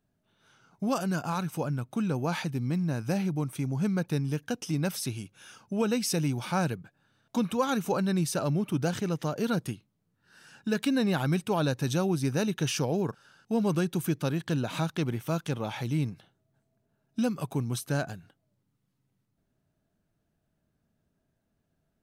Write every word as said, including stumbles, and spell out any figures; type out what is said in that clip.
وأنا أعرف أن كل واحد منا ذاهب في مهمة لقتل نفسه وليس ليحارب. كنت أعرف أنني سأموت داخل طائرتي، لكنني عملت على تجاوز ذلك الشعور ومضيت في طريق اللحاق برفاق الراحلين. لم أكن مستاءً.